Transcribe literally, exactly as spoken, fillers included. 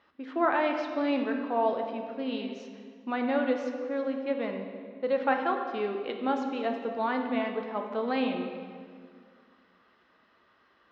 Before I explain, recall, if you please, my notice, clearly given, that if I helped you, it must be as the blind man would help the lame."